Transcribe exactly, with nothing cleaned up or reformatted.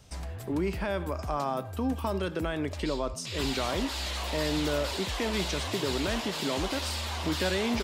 We have a two hundred nine kilowatts engine, and uh, it can reach a speed of ninety kilometers with a range